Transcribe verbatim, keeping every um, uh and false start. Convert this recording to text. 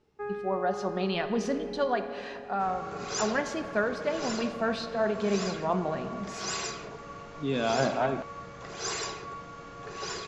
before WrestleMania. It wasn't until like, um, I want to say Thursday when we first started getting the rumblings. Yeah, I... I...